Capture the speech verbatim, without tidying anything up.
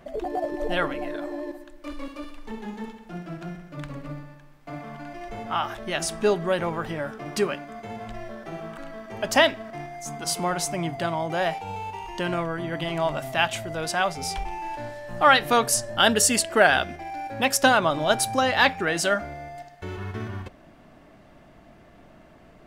There we go. Ah, yes, build right over here. Do it. A tent! It's the smartest thing you've done all day. Don't know where you're getting all the thatch for those houses. Alright folks, I'm Deceased Crab. Next time on Let's Play ActRaiser,